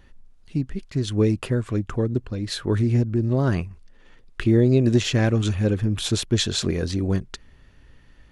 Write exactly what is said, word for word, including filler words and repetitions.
He picked his way carefully toward the place where he had been lying, peering into the shadows ahead of him suspiciously as he went.